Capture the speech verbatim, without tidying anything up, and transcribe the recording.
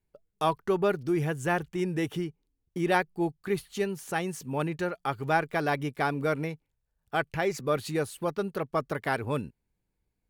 October दुई हजार तिनदेखि इराकको क्रिस्चियन साइन्स मनिटर अखबारका लागि काम गर्ने अट्ठाइस वर्षीय स्वतन्त्र पत्रकार हुन्।